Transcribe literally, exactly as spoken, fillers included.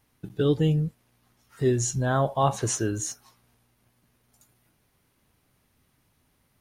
The building is now offices.